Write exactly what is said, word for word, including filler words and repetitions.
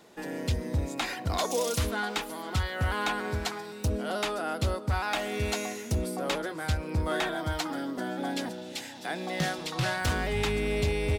No stand for my right. Oh, I go by. So the man, boy, the man, man, man, and the man.